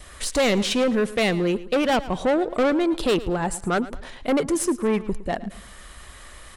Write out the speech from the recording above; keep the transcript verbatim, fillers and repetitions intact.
Understand she and her family ate up a whole ermine cape last month, and it disagreed with them.